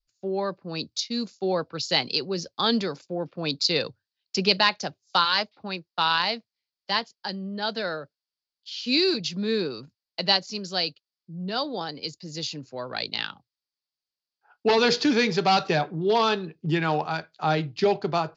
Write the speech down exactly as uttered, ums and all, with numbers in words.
four point two four percent. It was under four point two. To get back to five point five, that's another huge move that seems like no one is positioned for right now. Well, there's two things about that. One, you know, I, I joke about